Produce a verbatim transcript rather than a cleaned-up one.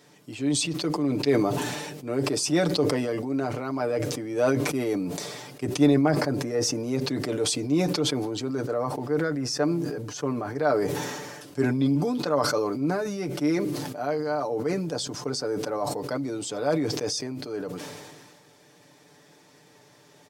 Y yo insisto con un tema, ¿no? Es que es cierto que hay alguna rama de actividad que, que tiene más cantidad de siniestros y que los siniestros en función del trabajo que realizan son más graves. Pero ningún trabajador, nadie que haga o venda su fuerza de trabajo a cambio de un salario está exento de la...